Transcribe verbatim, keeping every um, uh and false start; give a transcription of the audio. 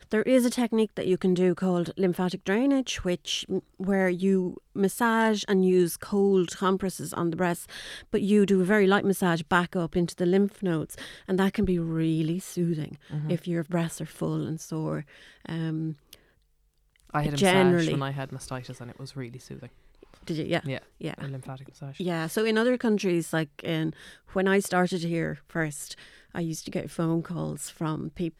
There is a technique that you can do called lymphatic drainage, which where you massage and use cold compresses on the breasts, but you do a very light massage back up into the lymph nodes, and that can be really soothing mm-hmm. if your breasts are full and sore. Um, I had a massage when I had mastitis, and it was really soothing. Did you? Yeah. Yeah. Yeah. A lymphatic massage. Yeah. So in other countries, like in when I started here first, I used to get phone calls from people